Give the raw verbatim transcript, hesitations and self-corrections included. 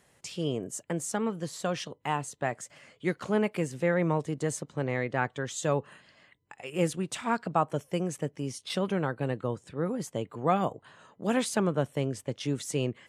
teens and some of the social aspects. Your clinic is very multidisciplinary, doctor. So as we talk about the things that these children are going to go through as they grow, what are some of the things that you've seen